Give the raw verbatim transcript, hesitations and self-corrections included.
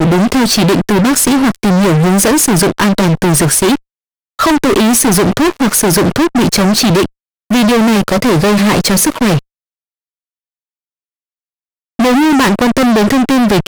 đúng theo chỉ định từ bác sĩ hoặc tìm hiểu hướng dẫn sử dụng an toàn từ dược sĩ. Không tự ý sử dụng thuốc hoặc sử dụng thuốc bị chống chỉ định, vì điều này có thể gây hại cho sức khỏe. Nếu như bạn quan tâm đến thông tin về